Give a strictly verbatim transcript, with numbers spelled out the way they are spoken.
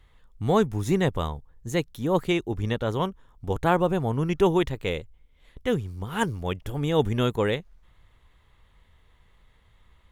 মই বুজি নাপাওঁ যে কিয় সেই অভিনেতাজন বঁটাৰ বাবে মনোনীত হৈ থাকে। তেওঁ ইমান মধ্যমীয়া অভিনয় কৰে।